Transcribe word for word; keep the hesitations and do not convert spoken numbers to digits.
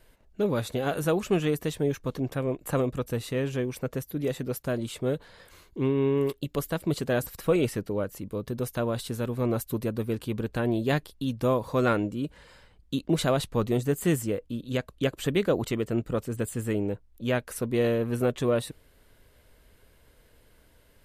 No właśnie, a załóżmy, że jesteśmy już po tym całym, całym procesie, że już na te studia się dostaliśmy mm, i postawmy się teraz w twojej sytuacji, bo ty dostałaś się zarówno na studia do Wielkiej Brytanii, jak i do Holandii i musiałaś podjąć decyzję. I jak, jak przebiegał u ciebie ten proces decyzyjny? Jak sobie wyznaczyłaś